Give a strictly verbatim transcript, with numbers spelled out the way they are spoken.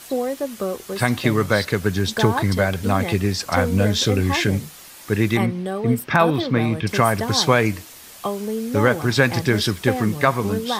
For the boat was Thank you, Rebecca, for just God talking about it like it is. I have no solution, but it im impels me to try to persuade the representatives of different governments